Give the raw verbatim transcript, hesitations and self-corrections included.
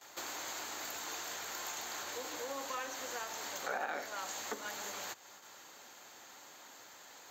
वो बारिश के साथ